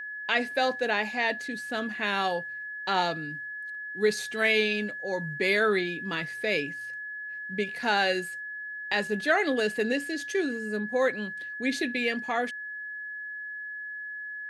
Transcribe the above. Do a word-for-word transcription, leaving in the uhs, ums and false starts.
I felt that I had to somehow um, restrain or bury my faith, because as a journalist, and this is true, this is important, we should be impartial.